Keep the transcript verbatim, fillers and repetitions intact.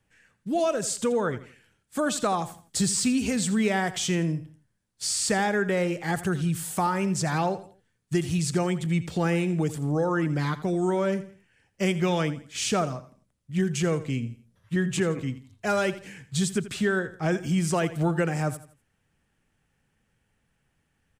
What a story. First off, to see his reaction Saturday after he finds out that he's going to be playing with Rory McIlroy and going, shut up. You're joking. You're joking. And like, just the pure, I, he's like, we're going to have